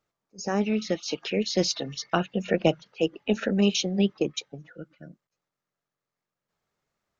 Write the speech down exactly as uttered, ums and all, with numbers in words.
Designers of secure systems often forget to take information leakage into account.